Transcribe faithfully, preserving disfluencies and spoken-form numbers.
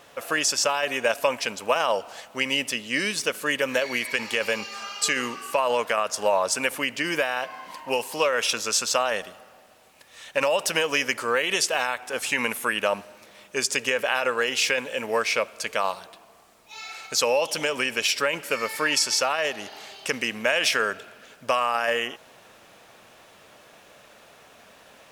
A free society that functions well, we need to use the freedom that we've been given to follow God's laws. And if we do that, we'll flourish as a society. And ultimately, the greatest act of human freedom is to give adoration and worship to God. And so ultimately, the strength of a free society can be measured by